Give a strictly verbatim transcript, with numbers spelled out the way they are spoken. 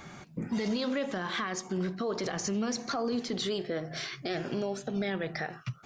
The New River has been reported as the most polluted river in North America.